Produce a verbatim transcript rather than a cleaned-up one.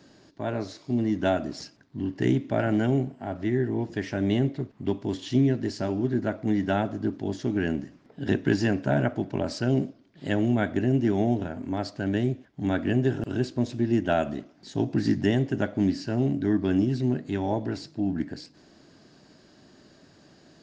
para as comunidades. Lutei para não haver o fechamento do postinho de saúde da comunidade do Poço Grande. Representar a população é uma grande honra, mas também uma grande responsabilidade. Sou presidente da Comissão de Urbanismo e Obras Públicas.